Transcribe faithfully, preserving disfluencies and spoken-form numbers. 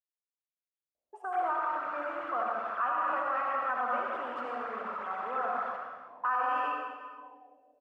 Lá de vez em quando. Aí foi uma época que tava bem quente no computador. Aí